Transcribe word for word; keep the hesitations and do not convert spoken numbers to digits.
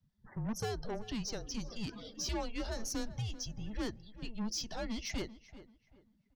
福泽同这项建议，希望约翰森立即离任，并由其他人选。